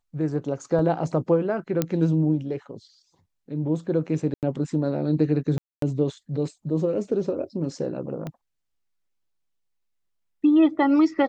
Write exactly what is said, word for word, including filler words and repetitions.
Desde Tlaxcala hasta Puebla creo que no es muy lejos. En bus creo que serían aproximadamente, creo que son unas dos, dos, dos horas, tres horas, no sé, la verdad. Sí, están muy cerca